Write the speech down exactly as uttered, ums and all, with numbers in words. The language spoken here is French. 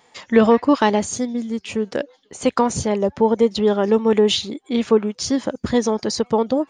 Le recours à la similitude séquentielle pour déduire l'homologie évolutive présente cependant